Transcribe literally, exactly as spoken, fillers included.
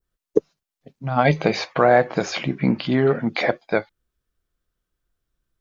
At night they spread their sleeping gear and kept their